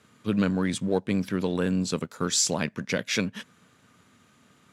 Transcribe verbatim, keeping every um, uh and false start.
memories warping through the lens of a cursed slide projection.